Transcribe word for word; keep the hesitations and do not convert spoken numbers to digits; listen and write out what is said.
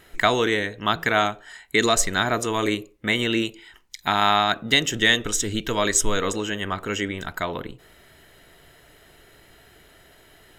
kalórie, makra, jedlá si nahradzovali, menili a deň čo deň proste hitovali svoje rozloženie makroživín a kalórií.